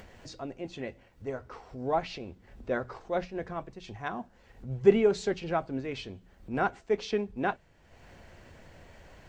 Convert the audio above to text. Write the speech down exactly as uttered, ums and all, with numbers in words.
On the internet, they're crushing. They're crushing the competition. How? Video search engine optimization. Not fiction, not